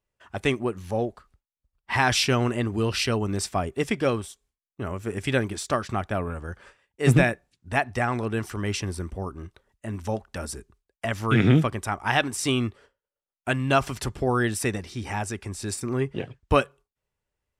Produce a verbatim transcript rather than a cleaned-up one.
I think what Volk has shown and will show in this fight, if it goes, you know, if if he doesn't get starch knocked out or whatever, is mm-hmm. that that download information is important, and Volk does it every mm-hmm. fucking time. I haven't seen enough of Topuria to say that he has it consistently, yeah. but